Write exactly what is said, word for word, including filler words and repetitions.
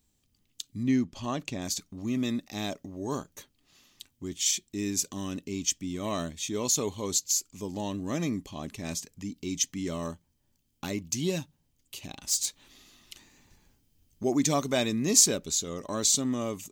new podcast, Women at Work, which is on H B R. She also hosts the long-running podcast, the H B R Idea Cast. What we talk about in this episode are some of